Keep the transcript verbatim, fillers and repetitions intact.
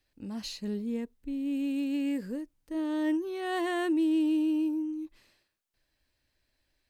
Masz lepiej ten nie miń.